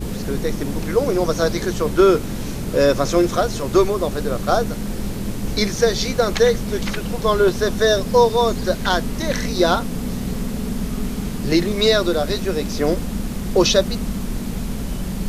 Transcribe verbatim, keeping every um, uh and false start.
parce que le texte est beaucoup plus long, mais nous on va s'arrêter que sur deux, euh, enfin sur une phrase, sur deux mots en fait de la phrase. Il s'agit d'un texte qui se trouve dans le Sefer Orot HaTechia, les lumières de la résurrection, au chapitre